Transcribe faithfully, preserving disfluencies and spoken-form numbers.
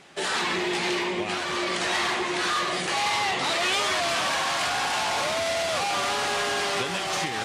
Wow. Then they cheer.